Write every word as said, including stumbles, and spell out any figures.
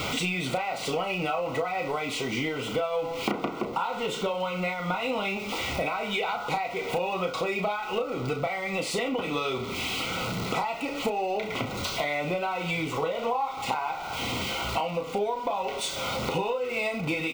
to use Vaseline, the old drag racers years ago. I just go in there mainly, and I, I pack it full of the Clevite lube, the bearing assembly lube. Pack it full, and then I use red Loctite on the four bolts, pull it in, get it